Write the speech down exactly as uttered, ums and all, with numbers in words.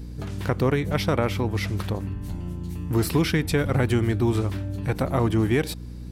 который ошарашил Вашингтон. Вы слушаете «Радио Медуза». Это аудиоверсия